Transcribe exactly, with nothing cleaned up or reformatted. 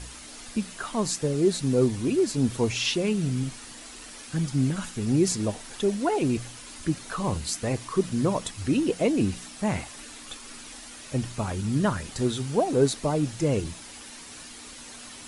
because there is no reason for shame, and nothing is locked away, because there could not be any theft, and by night as well as by day.